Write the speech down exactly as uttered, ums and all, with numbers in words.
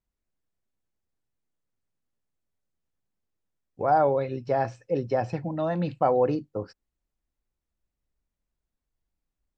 Wow, el jazz, el jazz es uno de mis favoritos.